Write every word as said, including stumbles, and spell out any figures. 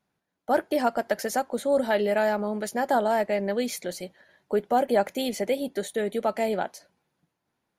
Parki hakatakse Saku Suurhalli rajama umbes nädal aega enne võistlusi, kuid pargi aktiivsed ehitustööd juba käivad.